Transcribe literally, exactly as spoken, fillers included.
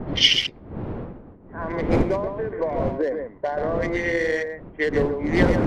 تمرینات لازم برای جلوگیری از